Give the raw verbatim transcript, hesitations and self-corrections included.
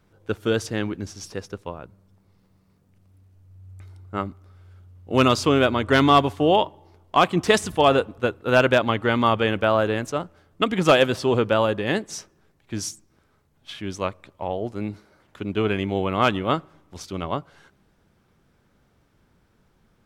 the first-hand witnesses testified. Um, when I was talking about my grandma before, I can testify that, that, that about my grandma being a ballet dancer, not because I ever saw her ballet dance, because she was like old and couldn't do it anymore when I knew her, well still know her,